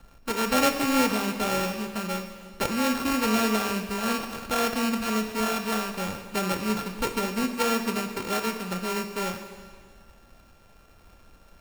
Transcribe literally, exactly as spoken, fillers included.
It were better for you, grandfather, he thundered, that you and Susan lay down in blind skeleton upon the Sierra Blanca, than that you should put your weak wills against the orders of the Holy Force.